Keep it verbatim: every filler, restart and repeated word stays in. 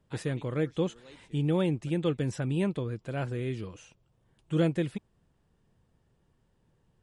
que sean correctos y no entiendo el pensamiento detrás de ellos. Durante el fin